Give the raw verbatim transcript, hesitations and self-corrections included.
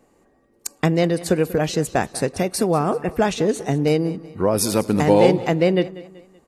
And then it sort of flushes back. So it takes a while. It flushes and then... rises up in the bowl. Then, and then it